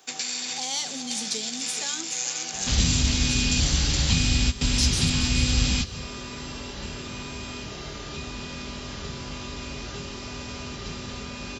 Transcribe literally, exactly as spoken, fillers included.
È un'esigenza